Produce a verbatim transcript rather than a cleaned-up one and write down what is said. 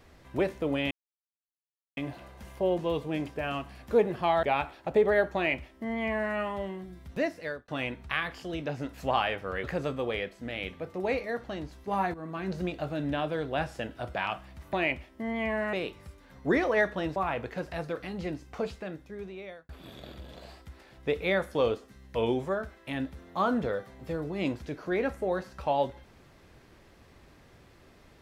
with the wing. Fold those wings down good and hard. Got a paper airplane. This airplane actually doesn't fly very because of the way it's made, but the way airplanes fly reminds me of another lesson about plane space. Real airplanes fly because as their engines push them through the air, the air flows over and under their wings to create a force called